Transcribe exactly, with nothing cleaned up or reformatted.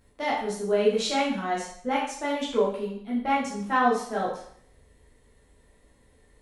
That was the way the Shanghais, Black Spanish Dorking, and Bantam fowls felt.